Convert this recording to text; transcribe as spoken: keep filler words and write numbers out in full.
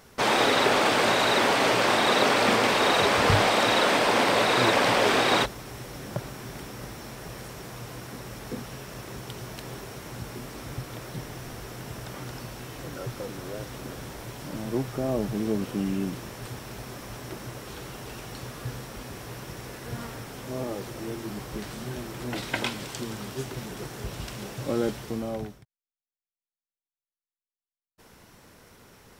Ruka o quello così. Olha, tipo, não.